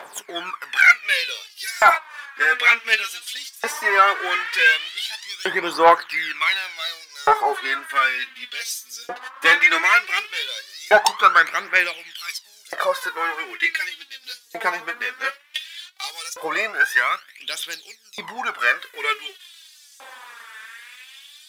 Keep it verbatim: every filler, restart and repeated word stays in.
Um Brandmelder. Ja, äh, Brandmelder sind Pflicht, wisst ihr ja, und ähm, ich habe hier welche besorgt, die meiner Meinung nach auf jeden Fall die besten sind. Denn die normalen Brandmelder, jeder guckt dann beim Brandmelder auf den Preis, der kostet neun Euro, den kann ich mitnehmen, ne? Den kann ich mitnehmen, ne? Aber das Problem ist ja, dass wenn unten die Bude brennt oder du